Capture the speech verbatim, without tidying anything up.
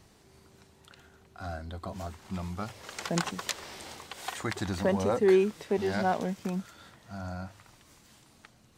And I've got my number. twenty. Twitter doesn't work. twenty-three, Twitter's yeah. not working. Uh,